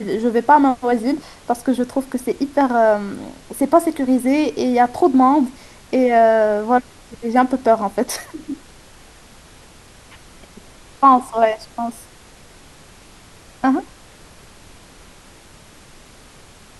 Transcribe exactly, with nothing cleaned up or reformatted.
je vais pas à ma voisine parce que je trouve que c'est hyper, euh, c'est pas sécurisé et il y a trop de monde. Et euh, voilà, j'ai un peu peur en fait. Je pense, ouais, je pense. Uhum.